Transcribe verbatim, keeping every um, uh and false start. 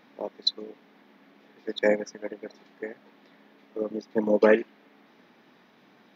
आप इसको जैसे चाहे वैसे खड़े कर सकते हैं। तो हम इसमें मोबाइल